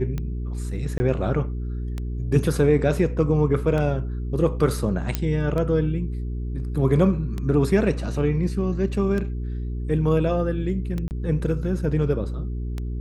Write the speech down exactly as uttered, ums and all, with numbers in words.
no sé, se ve raro. De hecho, se ve casi esto como que fuera otros personajes a rato del Link. Como que no me producía rechazo al inicio, de hecho, ver el modelado del Link en, en tres D, ¿a ti no te pasa?